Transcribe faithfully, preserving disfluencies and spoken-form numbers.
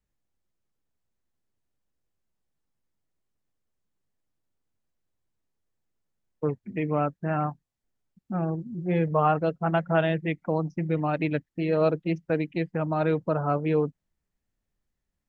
तो सही बात है। आप अ, ये बाहर का खाना खाने से कौन सी बीमारी लगती है और किस तरीके से हमारे ऊपर हावी होती